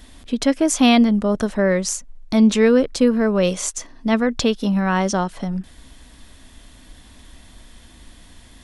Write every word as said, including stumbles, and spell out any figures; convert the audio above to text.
She took his hand in both of hers and drew it to her waist, never taking her eyes off him.